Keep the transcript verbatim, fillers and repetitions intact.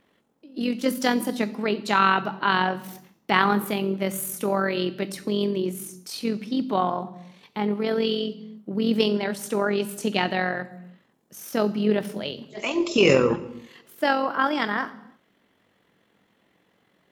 you've just done such a great job of balancing this story between these two people and really weaving their stories together so beautifully. Thank you. So, Aliana,